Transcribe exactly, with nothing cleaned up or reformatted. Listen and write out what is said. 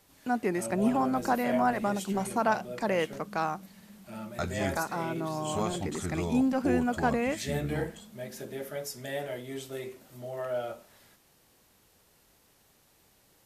なんていうんですか、日本のカレーもあればなんかマサラカレーとか、なんかあのなんていうんですかね、インド風のカレー。